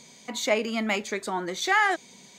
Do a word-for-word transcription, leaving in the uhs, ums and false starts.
Shady and Matrix on the show.